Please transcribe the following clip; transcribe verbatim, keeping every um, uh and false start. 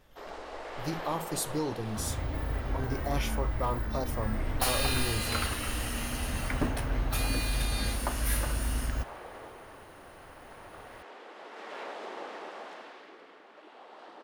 The office buildings on the Ashford-bound platform are unused.